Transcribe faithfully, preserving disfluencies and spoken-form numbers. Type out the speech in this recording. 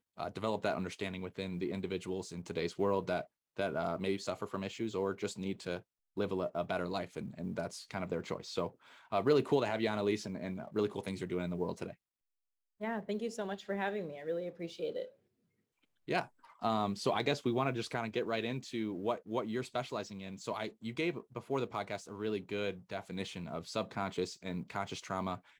uh, develop that understanding within the individuals in today's world that that uh, maybe suffer from issues or just need to live a, a better life. And, and that's kind of their choice. So uh, really cool to have you on, Elise, and, and really cool things you're doing in the world today. Yeah, thank you so much for having me. I really appreciate it. Yeah. Um, so I guess we want to just kind of get right into what, what you're specializing in. So I, you gave before the podcast a really good definition of subconscious and conscious trauma